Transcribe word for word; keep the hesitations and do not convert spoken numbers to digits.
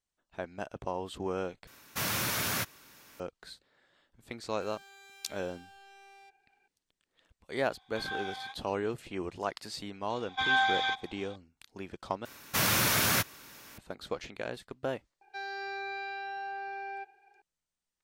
how metaballs work, works, and things like that. Um, but yeah, that's basically the tutorial. If you would like to see more, then please rate the video and leave a comment. Thanks for watching, guys. Goodbye.